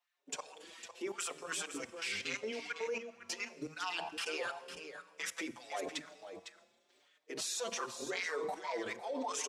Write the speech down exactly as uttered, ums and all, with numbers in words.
told he was a person who genuinely did not care if people liked him. It's such a rare quality. Almost